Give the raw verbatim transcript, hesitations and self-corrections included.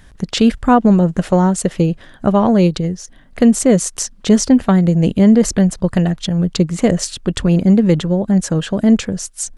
The chief problem of the philosophy of all ages consists just in finding the indispensable connection which exists between individual and social interests.